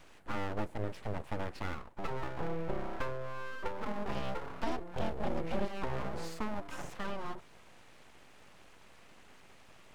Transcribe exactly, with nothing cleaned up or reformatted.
uh, with an instrument for their child. That gave me the video so excited.